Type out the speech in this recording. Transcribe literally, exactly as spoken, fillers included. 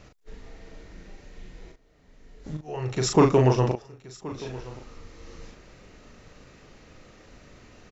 гонки сколько можно сколько можно